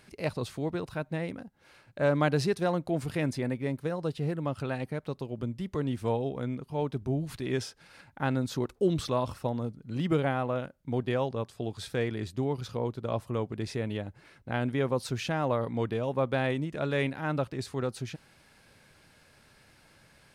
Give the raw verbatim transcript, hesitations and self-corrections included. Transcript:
echt als voorbeeld gaat nemen. Uh, maar er zit wel een convergentie. En ik denk wel dat je helemaal gelijk hebt dat er op een dieper niveau een grote behoefte is aan een soort omslag van het liberale model dat volgens velen is doorgeschoten de afgelopen decennia naar een weer wat socialer model, waarbij niet alleen aandacht is voor dat sociale